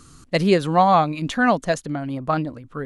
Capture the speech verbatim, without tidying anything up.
That he is wrong, internal testimony abundantly proves.